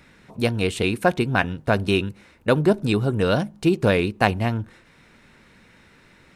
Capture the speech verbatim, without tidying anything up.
Văn nghệ sĩ phát triển mạnh, toàn diện, đóng góp nhiều hơn nữa trí tuệ, tài năng.